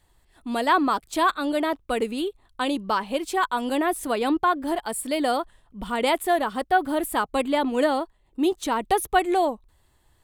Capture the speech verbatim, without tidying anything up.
मला मागच्या अंगणात पडवी आणि बाहेरच्या अंगणात स्वयंपाकघर असलेलं भाड्याचं राहतं घर सापडल्यामुळं मी चाटच पडलो.